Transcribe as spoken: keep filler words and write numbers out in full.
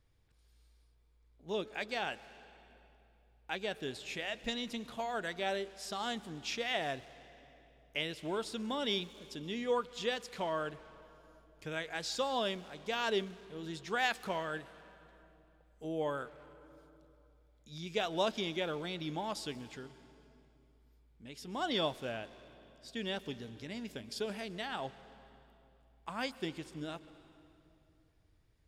Look, I got I got this Chad Pennington card. I got it signed from Chad, and it's worth some money. It's a New York Jets card because I, I saw him. I got him. It was his draft card. Or you got lucky and got a Randy Moss signature. Make some money off that. Student athlete doesn't get anything. So, hey, now I think it's enough